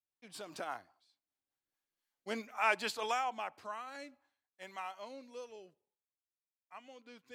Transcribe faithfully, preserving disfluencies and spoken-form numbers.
sometimes. When I just allow my pride and my own little, I'm going to do things.